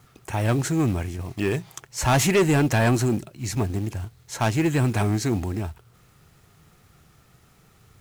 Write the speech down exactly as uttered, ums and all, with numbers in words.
다양성은 말이죠. 예. 사실에 대한 다양성은 있으면 안 됩니다. 사실에 대한 다양성은 뭐냐?